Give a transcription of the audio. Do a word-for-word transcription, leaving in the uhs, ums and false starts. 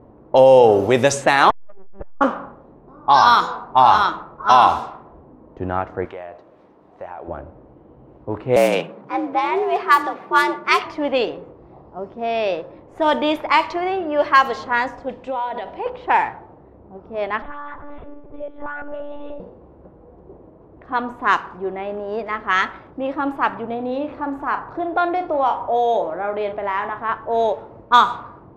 O with the sound. Ah, ah, ah, ah. Do not forget that one. Okay. And then we have the fun activity. Okay. So this activity, you have a chance to draw the picture. Okay นะคะคำศัพท์อยู่ในนี้นะคะมีคำศัพท์อยู่ในนี้คำศัพท์ขึ้นต้นด้วยตัว O เราเรียนไปแล้วนะคะ O อ่ะ